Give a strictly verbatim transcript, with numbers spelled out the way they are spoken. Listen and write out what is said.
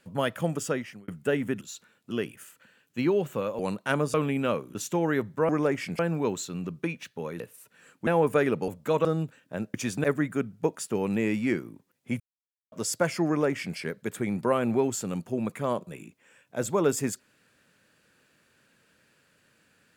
my conversation with David Leaf, the author on Amazon Only Knows, the story of brother relationship Brian Wilson, the Beach Boys, now available of Godden, and which is in every good bookstore near you. He talks about the special relationship between Brian Wilson and Paul McCartney, as well as his